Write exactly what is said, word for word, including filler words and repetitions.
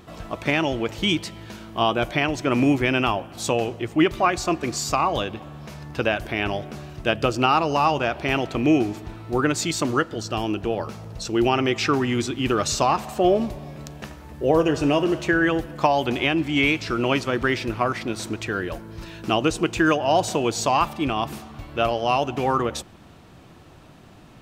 a panel with heat, uh, that panel is going to move in and out. So if we apply something solid to that panel that does not allow that panel to move, we're going to see some ripples down the door. So we want to make sure we use either a soft foam, or there's another material called an N V H, or noise vibration harshness material. Now this material also is soft enough that will allow the door to expand.